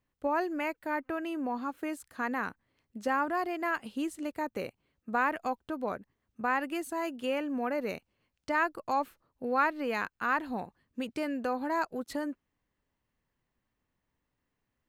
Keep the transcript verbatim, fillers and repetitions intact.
ᱯᱚᱞ McCartney ᱢᱚᱦᱟᱯᱷᱮᱡᱽ ᱠᱷᱟᱱᱟ ᱡᱟᱣᱨᱟ ᱨᱮᱱᱟᱜ ᱦᱤᱸᱥ ᱞᱮᱠᱟᱛᱮ ᱵᱟᱨ ᱚᱠᱴᱳᱵᱚᱨ ᱵᱟᱨᱜᱮᱥᱟᱭ ᱜᱮᱞ ᱢᱚᱲᱮ ᱨᱮ ᱴᱟᱜᱽ ᱚᱯᱷ ᱳᱣᱟᱨ ᱨᱮᱭᱟᱜ ᱟᱨᱦᱚᱸ ᱢᱤᱫᱴᱟᱝ ᱫᱚᱦᱲᱟ ᱩᱪᱷᱟᱹᱱ